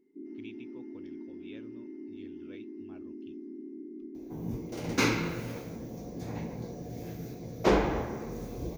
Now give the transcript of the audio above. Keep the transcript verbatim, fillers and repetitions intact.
crítico con el gobierno y el rey marroquí.